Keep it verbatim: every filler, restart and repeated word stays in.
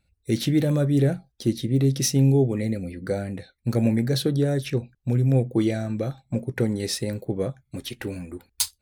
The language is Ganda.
Ekibiramabira kye kibira ekisinga obunene mu Uganda nga mu migaso gyakyo mulimu okuyamba mu kutonnyesa enkuba mu kitundu.